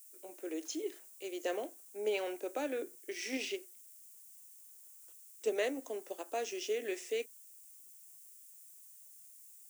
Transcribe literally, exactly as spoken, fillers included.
On peut le dire, évidemment, mais on ne peut pas le juger. De même qu'on ne pourra pas juger le fait